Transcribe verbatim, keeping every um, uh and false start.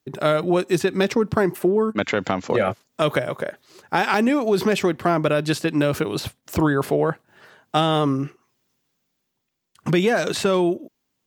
Uh, what is it? Metroid Prime four? Metroid Prime four. Yeah. Okay. Okay. I, I knew it was Metroid Prime, but I just didn't know if it was three or four. Um, but yeah, so